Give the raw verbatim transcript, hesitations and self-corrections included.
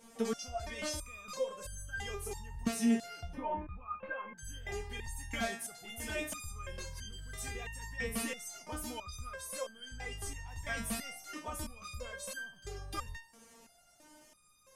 Этого человеческая гордость остается вне пути. Дом два, там, где не пересекается пути. И найти свою любви, но потерять опять здесь возможно все, но и найти опять здесь возможно все.